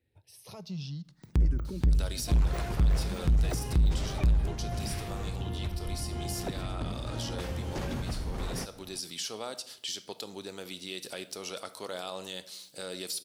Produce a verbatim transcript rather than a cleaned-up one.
stratégique et de compétence. Darí sa nakupovať testy, čiže ten počet testovaných ľudí, ktorí si myslia, že by mohli byť chorí, sa bude zvyšovať, čiže potom budeme vidieť aj to, že ako reálne je v